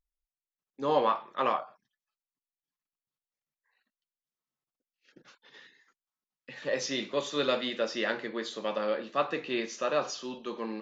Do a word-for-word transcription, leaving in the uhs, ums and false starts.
No, ma allora, eh sì, il costo della vita, sì, anche questo va da... Il fatto è che stare al sud con